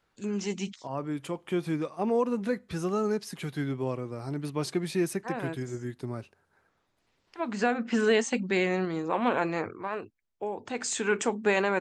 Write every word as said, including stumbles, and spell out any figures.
İncecik. Abi çok kötüydü. Ama orada direkt pizzaların hepsi kötüydü bu arada. Hani biz başka bir şey yesek de kötüydü Evet. büyük ihtimal. Ama güzel bir pizza yesek beğenir miyiz? Ama hani ben o tekstürü çok beğenemedim.